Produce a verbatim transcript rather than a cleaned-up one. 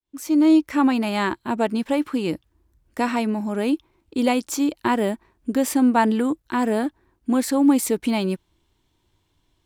बांसिनै खामायनाया आबादनिफ्राय फैयो, गाहाय महरै इलायची आरो गोसोम बानलु आरो मोसौ मैसो फिनायनिफ्राय।